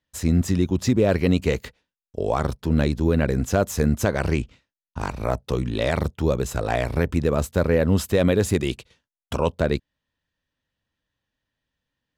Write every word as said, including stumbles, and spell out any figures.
zintzilik utzi behar genikek, ohartu nahi duenarentzat zentzagarri, arratoi lehertua bezala errepide bazterrean ustea merezidik, trotarik